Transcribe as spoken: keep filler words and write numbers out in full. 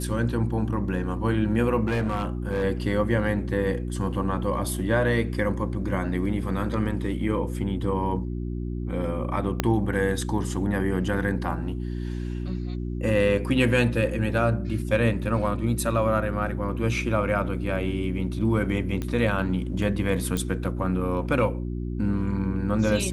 sicuramente è un po' un problema. Poi il mio problema è che ovviamente sono tornato a studiare che ero un po' più grande, quindi fondamentalmente io ho finito eh, ad ottobre scorso, quindi avevo già trenta anni. Mhm. E quindi ovviamente è un'età differente, no? Quando tu inizi a lavorare, magari quando tu esci laureato che hai ventidue, ve- ventitré anni, già è diverso rispetto a quando... Però mh, non deve Sì, essere